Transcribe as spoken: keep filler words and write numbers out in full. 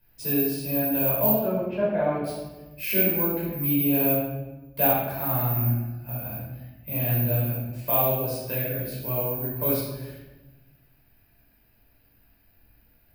and uh, also check out should work media dot com uh, and uh, follow us there as well, where we post